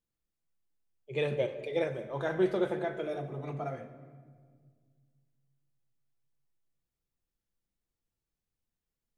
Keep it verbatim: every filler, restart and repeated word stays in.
¿Qué quieres ver? ¿Qué quieres ver? ¿O qué has visto que está en cartelera, por lo menos para ver?